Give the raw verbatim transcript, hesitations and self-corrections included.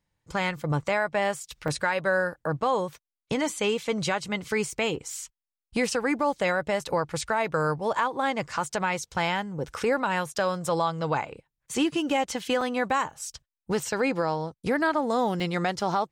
Plan from a therapist, prescriber, or both in a safe and judgment-free space. Your Cerebral therapist or prescriber will outline a customized plan with clear milestones along the way, so you can get to feeling your best. With Cerebral, you're not alone in your mental health